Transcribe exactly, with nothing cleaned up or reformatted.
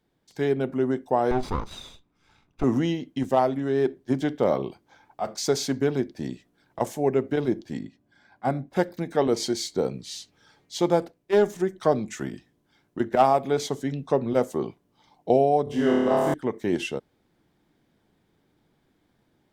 sustainably requires us to re-evaluate digital accessibility, affordability, and technical assistance so that every country, regardless of income level or geographic location,